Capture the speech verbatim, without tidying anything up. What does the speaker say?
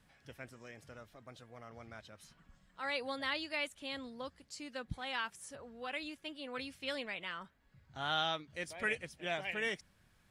defensively instead of a bunch of one-on-one matchups. All right, well, now you guys can look to the playoffs. What are you thinking? What are you feeling right now? Um, it's Exciting. pretty. It's, yeah, it's pretty.